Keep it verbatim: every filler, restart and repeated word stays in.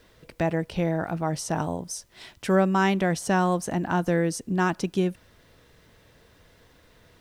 take better care of ourselves, to remind ourselves and others not to give